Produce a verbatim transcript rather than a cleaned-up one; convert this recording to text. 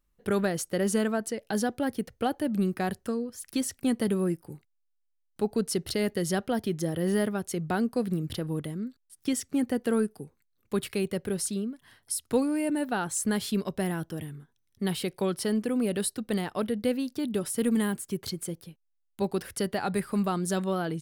Provést rezervaci a zaplatit platební kartou stiskněte dvojku. Pokud si přejete zaplatit za rezervaci bankovním převodem, stiskněte trojku. Počkejte prosím, spojujeme vás s naším operátorem. Naše call centrum je dostupné od devíti do sedmnácti třiceti. Pokud chcete, abychom vám zavolali